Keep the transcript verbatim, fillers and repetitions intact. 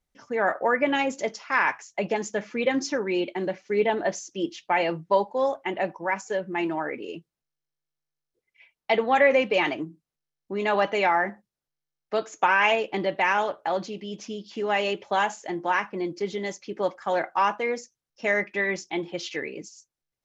clear are organized attacks against the freedom to read and the freedom of speech by a vocal and aggressive minority. And what are they banning? We know what they are. Books by and about L G B T Q I A plus and Black and Indigenous people of color authors, characters, and histories.